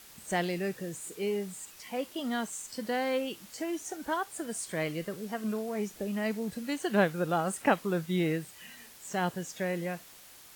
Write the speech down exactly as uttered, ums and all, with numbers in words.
Sally Lucas is taking us today to some parts of Australia that we haven't always been able to visit over the last couple of years. South Australia,